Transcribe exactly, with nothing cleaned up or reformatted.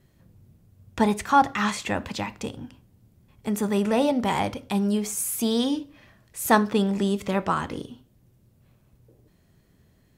But it's called astral projecting. And so they lay in bed and you see something leave their body.